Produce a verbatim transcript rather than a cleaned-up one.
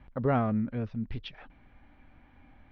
A brown earthen pitcher.